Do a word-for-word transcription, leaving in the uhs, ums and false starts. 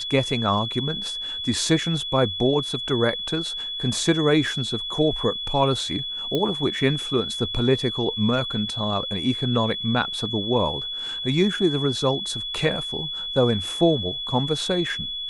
getting arguments, decisions by boards of directors, considerations of corporate policy, all of which influence the political, mercantile, and economic maps of the world, are usually the results of careful, though informal, conversation.